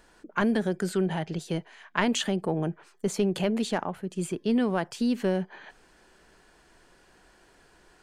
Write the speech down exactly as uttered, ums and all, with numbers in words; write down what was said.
andere gesundheitliche Einschränkungen. Deswegen kämpfe ich ja auch für diese innovative